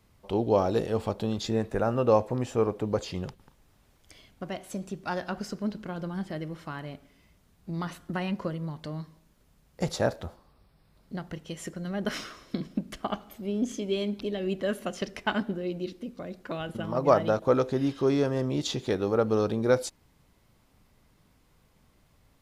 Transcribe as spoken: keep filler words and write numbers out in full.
uguale e ho fatto un incidente l'anno dopo, mi sono rotto il bacino. Vabbè, senti, a, a questo punto però la domanda te la devo fare, ma vai ancora in moto? Eh certo. No, perché secondo me dopo un tot di incidenti la vita sta cercando di dirti qualcosa, Ma guarda, magari. quello che dico io ai miei amici è che dovrebbero ringraziare